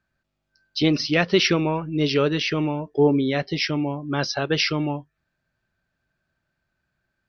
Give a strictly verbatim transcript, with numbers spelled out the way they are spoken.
جنسیت شما، نژاد شما، قومیت شما، مذهب شما.